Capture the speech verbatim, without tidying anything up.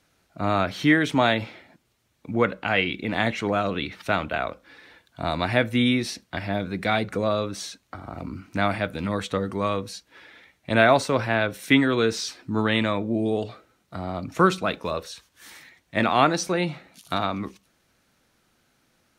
Uh, here's my what I in actuality found out. Um, I have these. I have the guide gloves. Um, now I have the Norstar gloves, and I also have fingerless merino wool um, First Light gloves. And honestly, um,